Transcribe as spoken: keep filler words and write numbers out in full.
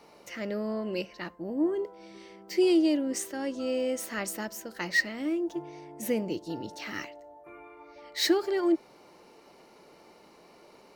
تن و مهربون توی یه روستای سرسبز و قشنگ زندگی می‌کرد. شغل اون